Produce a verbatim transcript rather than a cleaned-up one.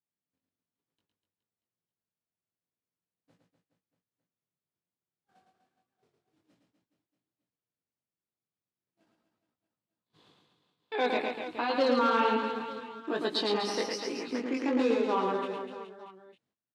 Okay, I did mine with a chain of sixty. If you can do yours onward.